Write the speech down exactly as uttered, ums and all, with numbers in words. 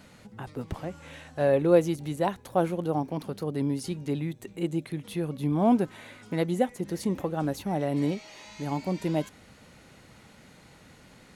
À peu près. Euh, L'Oasis Bizarre, trois jours de rencontres autour des musiques, des luttes et des cultures du monde. Mais la Bizarre, c'est aussi une programmation à l'année, des rencontres thématiques.